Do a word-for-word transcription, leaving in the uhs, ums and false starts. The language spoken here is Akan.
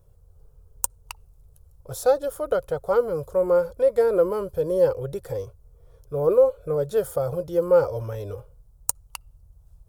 Osagyefo Doctor Kwame Nkrumah ne Ghana mampani a odi kan, na ɔno na ɔgye fa ahodie ma ɔman no.